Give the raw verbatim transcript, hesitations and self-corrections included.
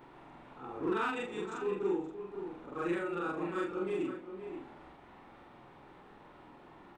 రుణాన్ని తీర్చుకుంటూ పదిహేడు వందల తొంభై తొమ్మిది